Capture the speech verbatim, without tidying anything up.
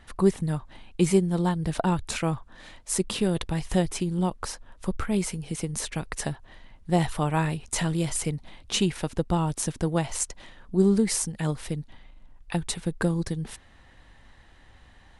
Gwyddno is in the land of Artro, secured by thirteen locks for praising his instructor. Therefore I, Taliesin, chief of the bards of the west, will loosen Elphin out of a golden